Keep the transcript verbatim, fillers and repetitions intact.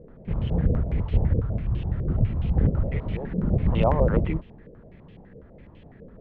They are, I do.